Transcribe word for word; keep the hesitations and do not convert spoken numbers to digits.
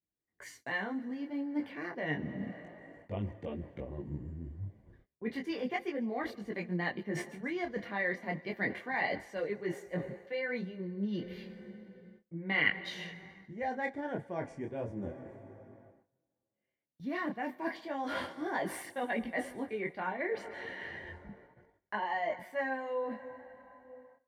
Found leaving the cabin. Dun, dun, dun. Which is e it gets even more specific than that because three of the tires had different treads, so it was a very unique match. Yeah, that kinda fucks you, doesn't it? Yeah, that fucks you a lot, so I guess look at your tires. Uh, so